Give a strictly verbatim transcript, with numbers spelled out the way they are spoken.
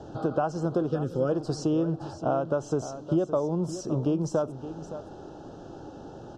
Das ist natürlich eine Freude zu sehen, dass es hier bei uns im Gegensatz